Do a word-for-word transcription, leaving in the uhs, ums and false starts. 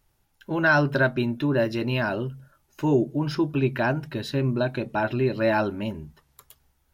Una altra pintura genial fou un suplicant que sembla que parli realment.